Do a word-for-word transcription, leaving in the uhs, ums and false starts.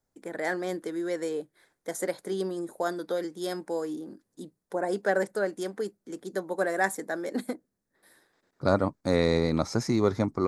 que realmente vive de, de hacer streaming, jugando todo el tiempo y, y por ahí perdés todo el tiempo y le quita un poco la gracia también. Claro, eh, no sé si, por ejemplo,